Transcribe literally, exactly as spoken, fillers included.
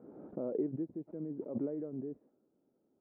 uh, if this system is applied on this,